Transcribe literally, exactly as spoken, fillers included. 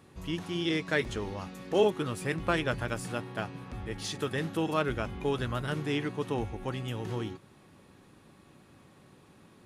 ピーティーエー 会長は、多くの先輩方が育った歴史と伝統ある学校で学んでいることを誇りに思い、